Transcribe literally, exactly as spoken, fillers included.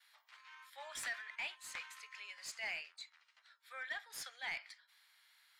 four seven eight six to clear the stage. For a level select,